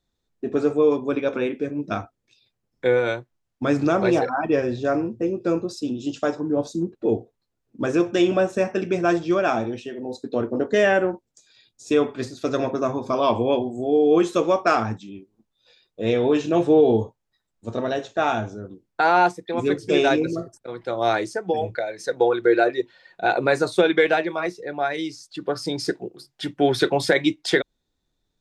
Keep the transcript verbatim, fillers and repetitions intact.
Depois eu vou, vou ligar para ele e perguntar. Aham. Mas na Mas minha é, área já não tenho tanto assim. A gente faz home office muito pouco. Mas eu tenho uma certa liberdade de horário. Eu chego no escritório quando eu quero. Se eu preciso fazer alguma coisa na rua, eu falo, ó, vou, vou, hoje só vou à tarde. É, hoje não vou. Vou trabalhar de casa. ah, você tem uma Mas eu flexibilidade tenho nessa uma. questão, então. Ah, isso é bom, cara. Isso é bom, liberdade. Ah, mas a sua liberdade é mais, é mais tipo assim, você, tipo, você consegue chegar